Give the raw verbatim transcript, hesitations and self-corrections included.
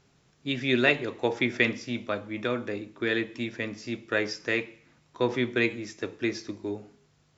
If you like your coffee fancy but without the equality fancy price tag, Coffee Break is the place to go.